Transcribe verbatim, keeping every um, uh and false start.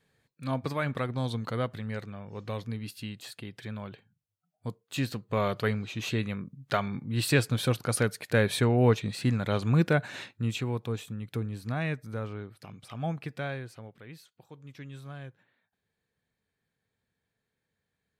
Ну а по твоим прогнозам, когда примерно вот должны ввести Cheesecake три ноль? Вот чисто по твоим ощущениям, там, естественно, все, что касается Китая, все очень сильно размыто, ничего точно никто не знает, даже там в самом Китае, само правительство, походу, ничего не знает.